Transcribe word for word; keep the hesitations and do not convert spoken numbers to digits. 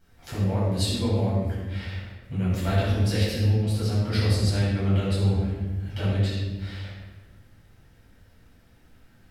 von morgen bis übermorgen. Und am Freitag um sechzehn Uhr muss das abgeschlossen sein, wenn man dann so damit